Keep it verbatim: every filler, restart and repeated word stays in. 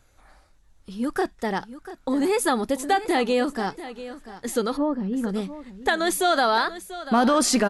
よかったらお姉さんも手伝ってあげようか。その方がいいわね。楽しそうだわ。魔導士が